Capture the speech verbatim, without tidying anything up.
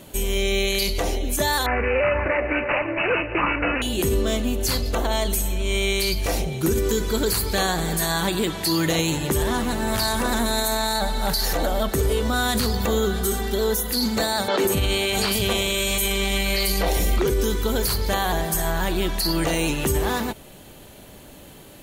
జారే ప్రతి కన్నీటిని ఏమని చెప్పాలి గుర్తుకొస్తానా ఎప్పుడైనా నా ప్రేమ నువ్వు గుర్తొస్తున్నావే గుర్తుకొస్తానా ఎప్పుడైనా